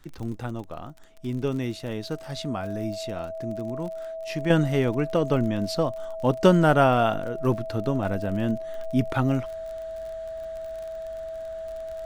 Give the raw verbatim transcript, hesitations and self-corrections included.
동탄호가 인도네시아에서 다시 말레이시아 등등으로 주변 해역을 떠돌면서 어떤 나라로부터도 말하자면 입항을